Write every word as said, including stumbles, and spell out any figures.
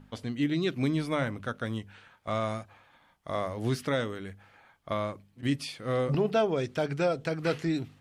или нет, мы не знаем, как они а, а, выстраивали. А, ведь... А... Ну, давай, тогда, тогда ты